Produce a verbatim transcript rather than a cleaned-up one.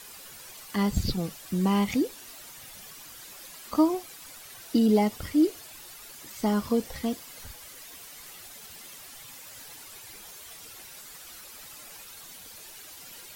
à son mari quand il a pris sa retraite.